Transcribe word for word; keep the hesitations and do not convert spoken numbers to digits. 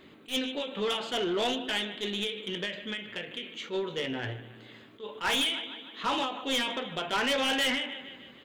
इनको थोड़ा सा लॉन्ग टाइम के लिए इन्वेस्टमेंट करके छोड़ देना है। तो आइए हम आपको यहाँ पर बताने वाले हैं